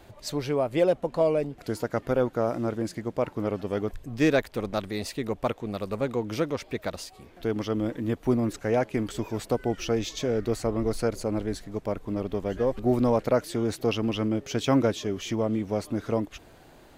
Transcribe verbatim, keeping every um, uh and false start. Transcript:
służyła wiele pokoleń. To jest taka perełka Narwiańskiego Parku Narodowego. Dyrektor Narwiańskiego Parku Narodowego Grzegorz Piekarski. Tutaj możemy nie płynąc kajakiem, suchą stopą przejść do samego serca Narwiańskiego Parku Narodowego. Główną atrakcją jest to, że możemy przeciągać się siłami własnych rąk.